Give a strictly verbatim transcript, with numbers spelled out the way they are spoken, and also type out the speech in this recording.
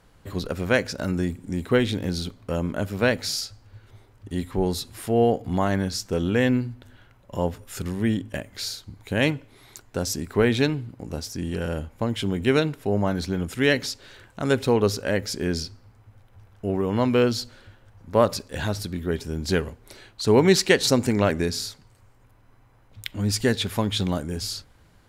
equals f of x, and the, the equation is um, f of x equals four minus the ln of three x. Okay, that's the equation, or that's the uh, function we're given, four minus ln of three x, and they've told us x is all real numbers, but it has to be greater than zero. So when we sketch something like this, when we sketch a function like this,